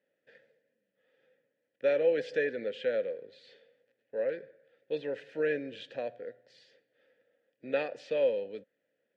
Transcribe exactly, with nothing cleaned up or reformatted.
that always stayed in the shadows, right? Those were fringe topics. Not so with